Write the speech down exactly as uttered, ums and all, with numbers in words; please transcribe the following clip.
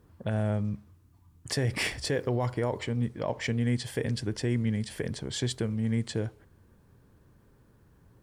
um, take take the wacky option. Option. You need to fit into the team. You need to fit into a system. You need to